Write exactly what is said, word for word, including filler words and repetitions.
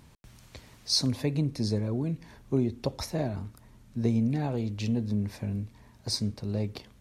Ṣṣenf-agi n tezrawin ur yeṭṭuqqet ara, d ayen-a i aɣ-yeǧǧen ad nefren asentel-agi.